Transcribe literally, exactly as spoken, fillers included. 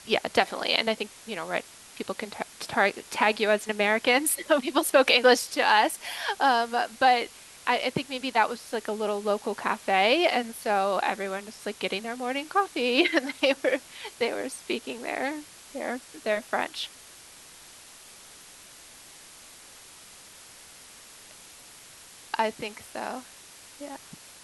yeah, definitely. And I think, you know, right, people can tar tar tag you as an American, so people spoke English to us. Um, but I, I think maybe that was like a little local cafe, and so everyone was like getting their morning coffee, and they were they were speaking their their their French. I think so. Yeah.